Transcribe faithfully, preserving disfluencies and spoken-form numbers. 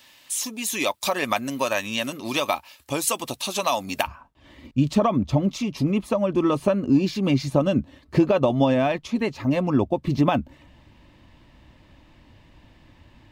수비수 역할을 맡는 것 아니냐는 우려가 벌써부터 터져나옵니다. 이처럼 정치 중립성을 둘러싼 의심의 시선은 그가 넘어야 할 최대 장애물로 꼽히지만